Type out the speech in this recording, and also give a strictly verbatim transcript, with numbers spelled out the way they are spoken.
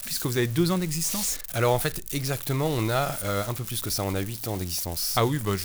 puisque vous avez deux ans d'existence? Alors en fait, exactement, on a euh, un peu plus que ça, on a huit ans d'existence. Ah oui, bah, je